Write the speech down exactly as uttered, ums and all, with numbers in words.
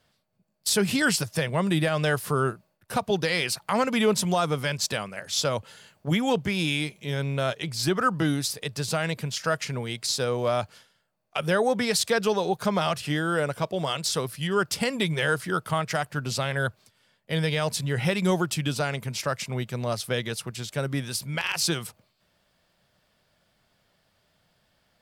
So here's the thing. I'm going to be down there for a couple days. I'm going to be doing some live events down there. So we will be in uh, exhibitor booth at Design and Construction Week. So uh, there will be a schedule that will come out here in a couple months. So if you're attending there, if you're a contractor, designer, anything else, and you're heading over to Design and Construction Week in Las Vegas, which is going to be this massive